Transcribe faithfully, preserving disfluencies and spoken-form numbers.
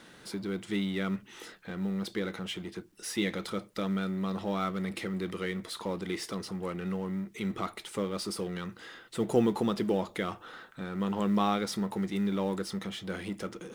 Så du vet, V M, många spelare kanske är lite sega trötta, men man har även en Kevin De Bruyne på skadelistan som var en enorm impact förra säsongen, som kommer komma tillbaka. Man har en Mare som har kommit in i laget som kanske inte har hittat